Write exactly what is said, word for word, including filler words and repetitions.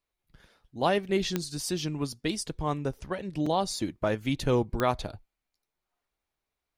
Live Nation's decision was based upon the threatened lawsuit by Vito Bratta.